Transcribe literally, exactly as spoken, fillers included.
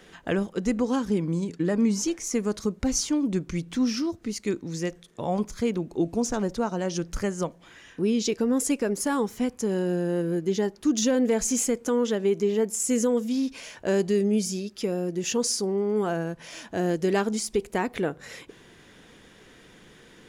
Alors, Déborah Rémy, la musique, c'est votre passion depuis toujours, puisque vous êtes entrée donc, au conservatoire à l'âge de treize ans. Oui, j'ai commencé comme ça, en fait, euh, déjà toute jeune, vers six sept ans, j'avais déjà ces envies euh, de musique, euh, de chansons, euh, euh, de l'art du spectacle.